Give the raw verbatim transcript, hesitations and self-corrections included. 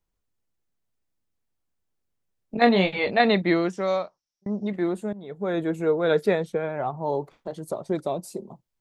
那你，那你比如说，你你比如说，你会就是为了健身，然后开始早睡早起吗？